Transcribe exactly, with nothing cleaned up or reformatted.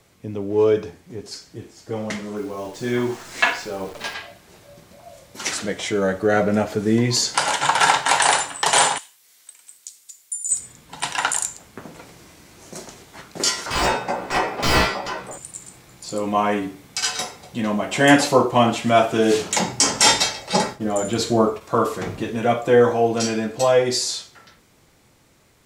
in the wood, it's it's going really well too. So just make sure I grab enough of these. So my, you know, my transfer punch method, you know, it just worked perfect. Getting it up there, holding it in place.